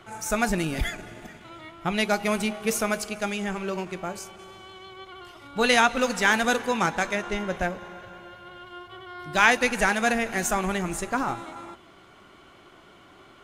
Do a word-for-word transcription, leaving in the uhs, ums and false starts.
समझ नहीं है। हमने कहा क्यों जी, किस समझ की कमी है हम लोगों के पास? बोले आप लोग जानवर को माता कहते हैं, बताओ। गाय तो एक जानवर है, ऐसा उन्होंने हमसे कहा।